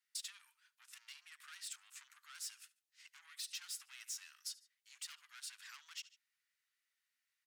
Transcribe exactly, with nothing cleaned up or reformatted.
too, with the Name Your Price tool from Progressive. It works just the way it sounds. You tell Progressive how much...